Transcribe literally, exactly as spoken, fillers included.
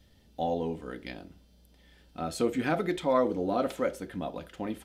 all over again. Uh, so if you have a guitar with a lot of frets that come up, like twenty-four